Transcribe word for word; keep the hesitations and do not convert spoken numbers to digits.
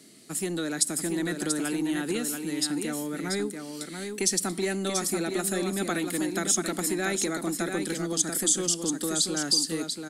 haciendo de la estación de metro de la línea diez de Santiago Bernabéu, que se está ampliando hacia la Plaza de Limio para incrementar su capacidad y que va a contar con tres nuevos accesos con todas las